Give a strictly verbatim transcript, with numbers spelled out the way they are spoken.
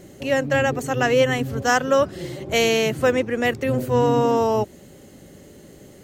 Iba a entrar a pasarla bien, a disfrutarlo. Eh, fue mi primer triunfo